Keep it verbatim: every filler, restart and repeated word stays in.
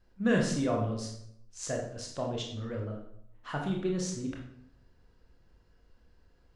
"Mercy on us," said astonished Marilla. "Have you been asleep?"